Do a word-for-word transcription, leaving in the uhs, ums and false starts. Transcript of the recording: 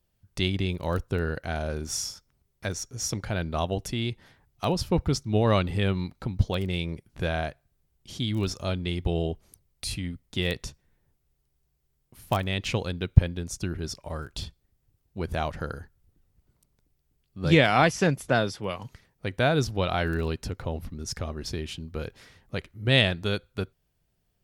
dating Arthur as as some kind of novelty. I was focused more on him complaining that he was unable to get financial independence through his art without her. Like, yeah, I sensed that as well. Like, that is what I really took home from this conversation. But like, man, the the